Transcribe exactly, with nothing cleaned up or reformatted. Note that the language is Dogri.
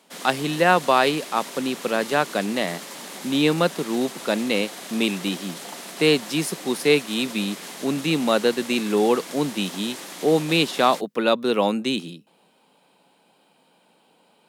अहिल्या बाई अपनी प्रजा कन्नै नियमत रूप कन्नै मिलदी ही ते जिस कुसै गी बी उं'दी मदद दी लोड़ होंदी ही ओह् म्हेशा उपलब्ध रौंह्दी ही।